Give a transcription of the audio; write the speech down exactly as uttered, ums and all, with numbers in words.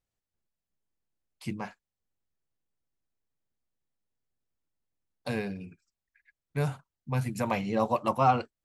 คิดมาเออเนอะมาถึงสมัยนี้เราก็เราก็